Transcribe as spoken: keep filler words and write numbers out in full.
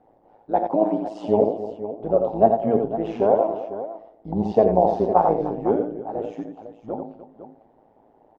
La conviction de notre nature de pécheur, initialement séparée de Dieu à la chute, donc,